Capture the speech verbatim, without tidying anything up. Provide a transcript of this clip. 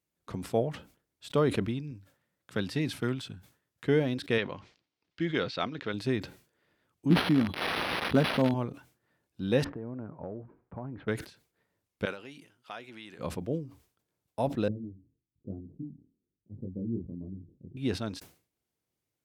komfort, støj i kabinen, kvalitetsfølelse, køreegenskaber, bygge- og samlekvalitet, udstyr, pladsforhold, lastevne og påhængsvægt, batteri, rækkevidde og forbrug, opladning, garanti og så value for money. Det giver så en